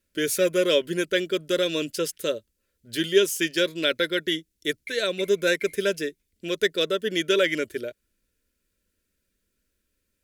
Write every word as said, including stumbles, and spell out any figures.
ପେସାଦାର ଅଭିନେତାଙ୍କ ଦ୍ୱାରା ମଞ୍ଚସ୍ଥ ଜୁଲିୟସ୍ ସିଜର୍ ନାଟକଟି ଏତେ ଆମୋଦଦାୟକ ଥିଲା ଯେ ମୋତେ କଦାପି ନିଦ ଲାଗିନଥିଲା।